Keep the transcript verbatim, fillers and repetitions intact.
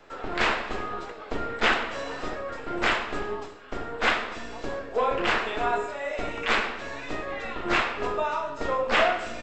What can I say about your mercy?